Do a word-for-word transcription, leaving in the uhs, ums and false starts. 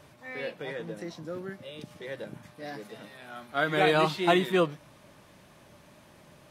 All right. Put your head down. over. Put your head down. Yeah. yeah. All right, Mariel. How do you feel?